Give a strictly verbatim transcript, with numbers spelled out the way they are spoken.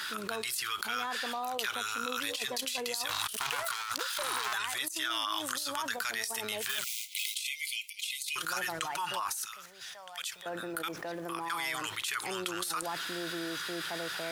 gândit-vă că chiar recent citise un studiu că Elveția au vrut să vadă care este nivelul care după masă, după ce mănâncă, aveau ei un obicei acolo într-un sat.